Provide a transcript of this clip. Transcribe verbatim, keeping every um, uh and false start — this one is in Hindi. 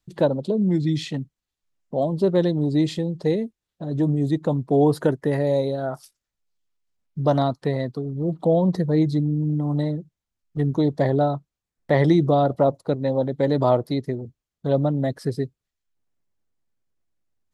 कर मतलब म्यूजिशियन। कौन से पहले म्यूजिशियन थे अ, जो म्यूजिक कंपोज करते हैं या बनाते हैं, तो वो कौन थे भाई जिन्होंने, जिनको ये पहला पहली बार प्राप्त करने वाले पहले भारतीय थे वो, रमन मैग्सेसे।